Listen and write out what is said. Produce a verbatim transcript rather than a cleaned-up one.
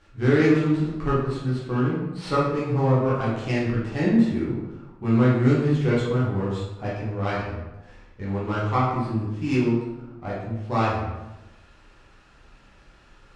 Very little to the purpose, Miss Vernon. Something, however, I can pretend to. When my groom has dressed my horse, I can ride him. And when my hawk is in the field, I can fly him.